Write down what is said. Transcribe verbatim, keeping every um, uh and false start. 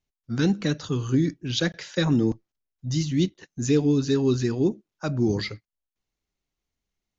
vingt-quatre rue Jacques Fernaud, dix-huit, zéro zéro zéro à Bourges